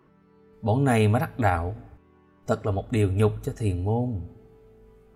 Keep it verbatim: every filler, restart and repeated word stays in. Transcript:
Bọn này mà đắc đạo, thật là một điều nhục cho thiền môn.